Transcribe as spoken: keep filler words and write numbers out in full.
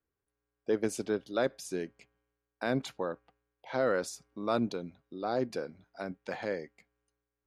They visited Leipzig, Antwerp, Paris, London, Leiden and The Hague.